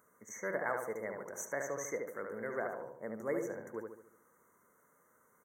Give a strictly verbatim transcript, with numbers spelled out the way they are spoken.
Be sure to outfit him with a special ship for Lunar Revel, emblazoned with